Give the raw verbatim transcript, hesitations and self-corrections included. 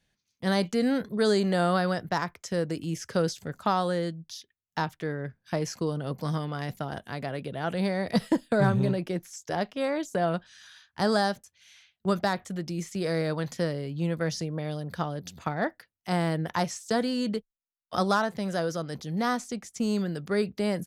And I didn't really know. I went back to the East Coast for college after high school in Oklahoma. I thought, I got to get out of here or mm-hmm. I'm going to get stuck here. So I left, went back to the D C area, went to University of Maryland College Park, and I studied a lot of things. I was on the gymnastics team and the break dance.